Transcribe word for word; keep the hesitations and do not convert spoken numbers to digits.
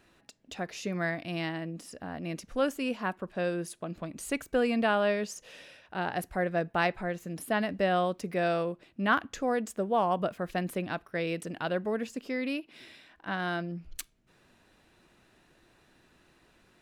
Chuck Schumer and uh, Nancy Pelosi have proposed one point six billion dollars uh, as part of a bipartisan Senate bill to go not towards the wall, but for fencing upgrades and other border security. Um,